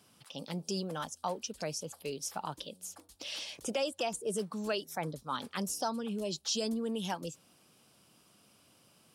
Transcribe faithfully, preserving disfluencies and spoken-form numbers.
and demonise ultra-processed foods for our kids. Today's guest is a great friend of mine and someone who has genuinely helped me